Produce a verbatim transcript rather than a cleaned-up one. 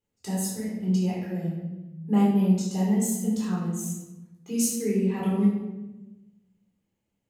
Desperate and yet grim, men named Dennis and Thomas. These three had only